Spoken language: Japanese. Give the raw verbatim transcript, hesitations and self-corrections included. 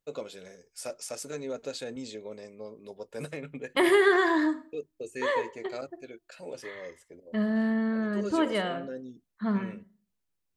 そうかもしれない。さ、さすがに私はにじゅうごねんの登ってないので、ちょっと生態系変わってるかもしれないですけうど、あのーん、当時は当時は、そんなに、うはい。ん、